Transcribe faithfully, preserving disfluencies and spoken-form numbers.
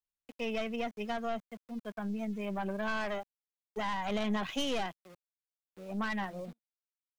que ya habías llegado a este punto también de valorar la, la energía que, que emana de,